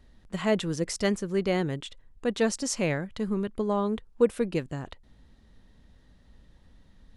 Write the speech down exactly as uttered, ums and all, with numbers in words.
The hedge was extensively damaged, but Justice Hare, to whom it belonged, would forgive that.